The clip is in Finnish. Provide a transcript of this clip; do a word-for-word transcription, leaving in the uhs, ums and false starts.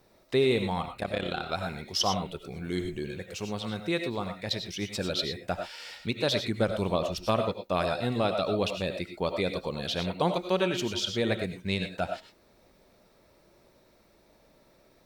teemaan kävellään vähän niin kuin sammutetun lyhdyn. Eli sulla on sellainen tietynlainen käsitys itselläsi, että mitä se kyberturvallisuus tarkoittaa, ja en laita U S B-tikkua tietokoneeseen, mutta onko todellisuudessa vieläkin niin, että